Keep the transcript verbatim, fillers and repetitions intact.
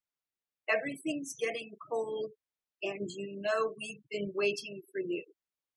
Everything's getting cold, and you know we've been waiting for you.